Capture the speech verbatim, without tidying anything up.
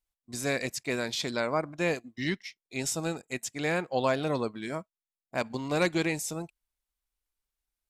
bize etki eden şeyler var. Bir de büyük insanın etkileyen olaylar olabiliyor. Ha, bunlara göre insanın